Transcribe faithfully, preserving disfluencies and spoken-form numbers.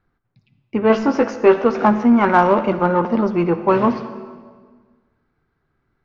Diversos expertos han señalado el valor de los videojuegos